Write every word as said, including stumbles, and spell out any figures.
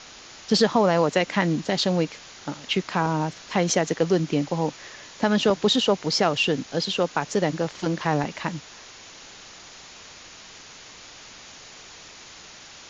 这是后来我在看，在身为啊、呃、去看看一下这个论点过后，他们说不是说不孝顺，而是说把这两个分开来看。